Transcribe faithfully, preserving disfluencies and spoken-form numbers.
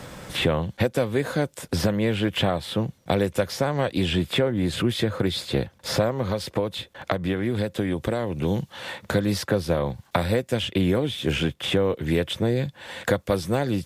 Все, это выход за межи часу, але так само и житё в Иисусе Христе. Сам Господь объявил эту правду, коли сказал: «А это ж и есть житё вечное, как познали